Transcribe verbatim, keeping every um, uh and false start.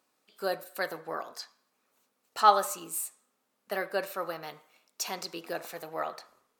good for the world. Policies that are good for women tend to be good for the world.